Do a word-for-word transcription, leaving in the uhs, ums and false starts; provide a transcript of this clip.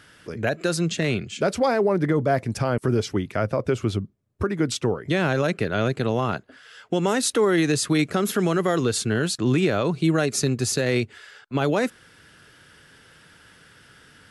That doesn't change. That's why I wanted to go back in time for this week. I thought this was a pretty good story. Yeah, I like it. I like it a lot. Well, my story this week comes from one of our listeners, Leo. He writes in to say, my wife